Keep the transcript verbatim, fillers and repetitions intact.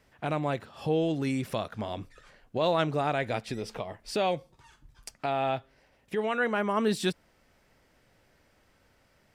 And I'm like, holy fuck, Mom. Well, I'm glad I got you this car. So, uh, if you're wondering, my mom is just